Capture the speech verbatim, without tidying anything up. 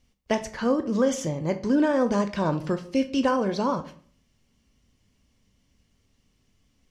That's code LISTEN at Blue Nile dot com for fifty dollars off.